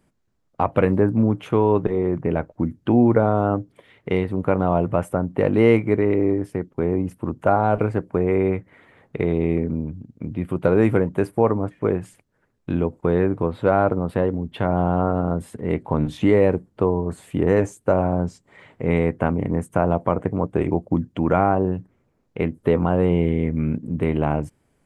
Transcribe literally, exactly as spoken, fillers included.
aprendes mucho de, de la cultura, es un carnaval bastante alegre, se puede disfrutar, se puede eh, disfrutar de diferentes formas, pues lo puedes gozar, no sé, hay muchas eh, conciertos, fiestas, eh, también está la parte, como te digo, cultural, el tema de, mm, de las